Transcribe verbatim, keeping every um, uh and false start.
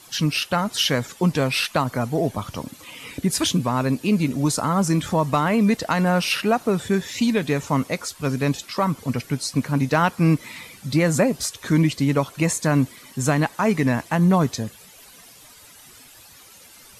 Staatschef unter starker Beobachtung. Die Zwischenwahlen in den U S A sind vorbei mit einer Schlappe für viele der von Ex-Präsident Trump unterstützten Kandidaten. Der selbst kündigte jedoch gestern seine eigene erneute